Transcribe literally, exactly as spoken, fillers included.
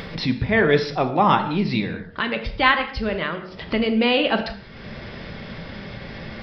to Paris a lot easier. I'm ecstatic to announce that in May of